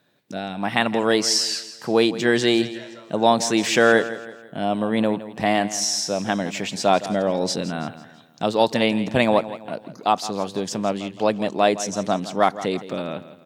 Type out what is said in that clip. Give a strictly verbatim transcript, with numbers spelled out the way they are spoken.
Uh, my Hannibal Race Kuwait jersey, a long sleeve shirt, uh, merino pants, um, Hammer Nutrition socks, Merrells, and uh, I was alternating depending on what uh, obstacles I was doing. Sometimes I used Blegmit lights and sometimes rock tape uh,